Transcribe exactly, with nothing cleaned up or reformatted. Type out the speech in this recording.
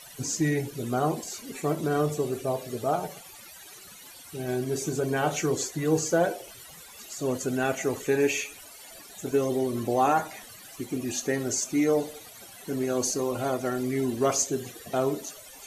You can see the mounts, the front mounts over top of the back. And this is a natural steel set, so it's a natural finish. It's available in black. You can do stainless steel. And we also have our new rusted out